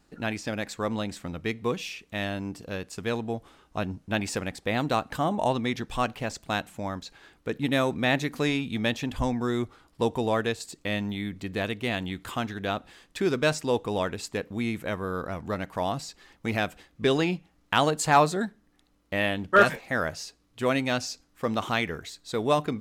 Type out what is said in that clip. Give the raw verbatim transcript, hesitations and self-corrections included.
ninety-seven X Rumblings from the Big Bush, and uh, it's available on ninety-seven X bam dot com, all the major podcast platforms. But, you know, magically, you mentioned Homebrew, local artists, and you did that again. You conjured up two of the best local artists that we've ever uh, run across. We have Billy Alitzhauser and Perfect. Beth Harris joining us from the Hiders. So welcome,